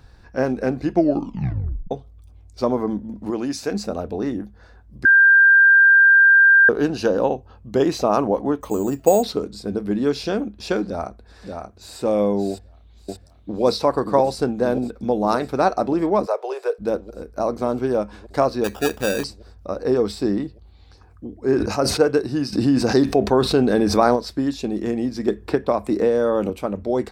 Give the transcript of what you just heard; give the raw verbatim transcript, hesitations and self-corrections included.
And and people were, some of them released since then, I believe, in jail based on what were clearly falsehoods, and the video showed, showed that. that. So was Tucker Carlson then maligned for that? I believe it was. I believe that, that Alexandria Ocasio-Cortez, uh, A O C, has said that he's he's a hateful person and his violent speech, and he, he needs to get kicked off the air, and they're trying to boycott